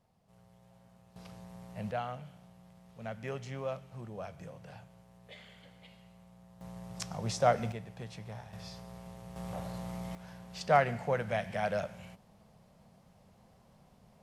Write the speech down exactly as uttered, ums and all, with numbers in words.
And Don, when I build you up, who do I build up? Are we starting to get the picture, guys? Starting quarterback got up.